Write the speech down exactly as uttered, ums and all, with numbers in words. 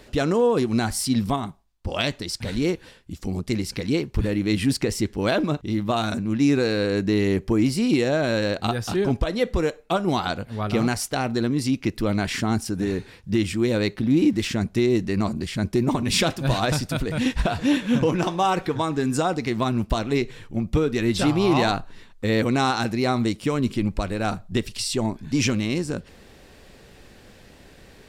piano et on a Sylvain, poète, escalier. Il faut monter l'escalier pour arriver jusqu'à ses poèmes. Il va nous lire euh, des poésies hein, accompagnées par Anouar, voilà. qui est une star de la musique et tu as la chance de, de jouer avec lui, de chanter, de, non, de chanter, non, ne chante pas, hein, s'il te plaît. On a Marc Vandenzade qui va nous parler un peu de Reggio Emilia. Et on a Adrien Vecchioni qui nous parlera de fiction dijonnaise.